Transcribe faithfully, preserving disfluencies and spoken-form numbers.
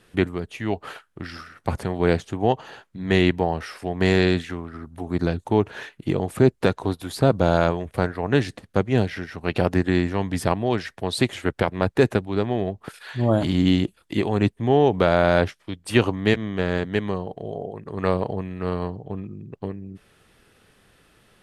belle voiture, je partais en voyage souvent, mais bon, je fumais, je, je bourrais de l'alcool, et en fait, à cause de ça, bah, en fin de journée, j'étais pas bien, je, je regardais les gens bizarrement, et je pensais que je vais perdre ma tête à bout d'un moment. Ouais. Et, et honnêtement, bah, je peux te dire, même, euh, même, euh, on, on a, on, euh, on, on